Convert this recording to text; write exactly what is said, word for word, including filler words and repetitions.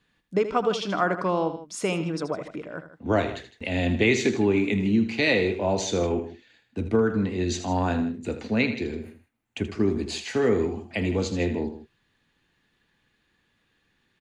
They published an article saying he was a wife beater. Right. And basically in the U K also, the burden is on the plaintiff to prove it's true, and he wasn't able